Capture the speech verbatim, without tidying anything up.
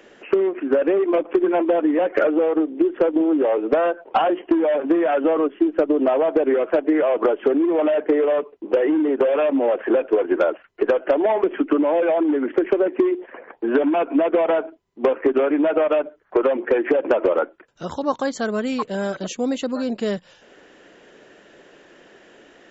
صوف ذره مکتوب نمبر یک هزار و دویست و یازده هشت یازده هزار و سیصد و نود ریاست آبرسانی ولایت هرات به این اداره مواصلت ورزیده است که در تمام ستونهای آن نوشته شده که ضمانت ندارد، بارکداری ندارد، کدام کیفیت ندارد. خب آقای سروری، شما میشه بگین که